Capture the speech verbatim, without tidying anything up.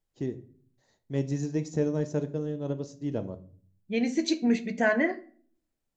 Ki Medcezir'deki Serenay Sarıkan'ın arabası değil ama. Yenisi çıkmış bir tane.